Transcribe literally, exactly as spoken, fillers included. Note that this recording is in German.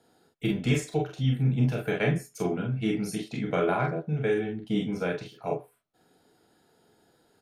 In destruktiven Interferenzzonen heben sich die überlagerten Wellen gegenseitig auf.